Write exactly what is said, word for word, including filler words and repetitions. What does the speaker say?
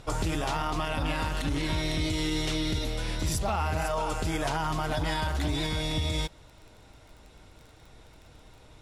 Ti lama la mia clip, ti spara o ti lama la mia clip.